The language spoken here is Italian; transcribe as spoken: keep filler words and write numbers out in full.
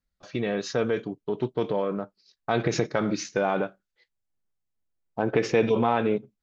fine serve tutto, tutto torna, anche se cambi strada, anche se domani